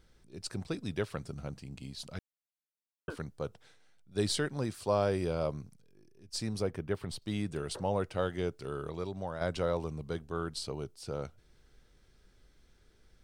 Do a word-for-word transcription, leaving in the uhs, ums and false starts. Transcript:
It's completely different than hunting geese. I, different, but they certainly fly, um, it seems like a different speed. They're a smaller target. They're a little more agile than the big birds, so it's... Uh,